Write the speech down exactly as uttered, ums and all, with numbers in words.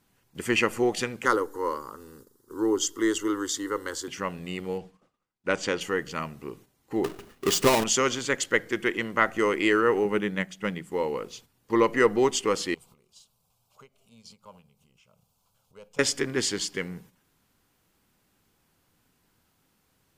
The Fisher folks in Calico and Rose Place will receive a message from NEMO that says, for example, quote, "A storm surge is expected to impact your area over the next twenty-four hours. Pull up your boats to a safe place." Quick, easy communication. We are testing the system